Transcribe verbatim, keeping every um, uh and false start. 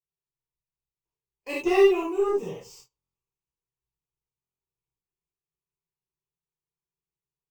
And Daniel knew this.